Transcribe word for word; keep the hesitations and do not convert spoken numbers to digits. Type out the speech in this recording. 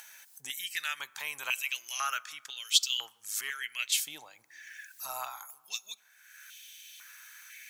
the economic pain that I think a lot of people are still very much feeling. Uh, what, what